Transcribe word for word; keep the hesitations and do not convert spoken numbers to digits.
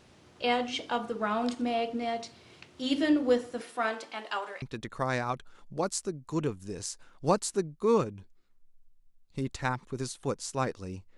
edge of the round magnet, even with the front and outer. To cry out, "What's the good of this? What's the good?" He tapped with his foot slightly,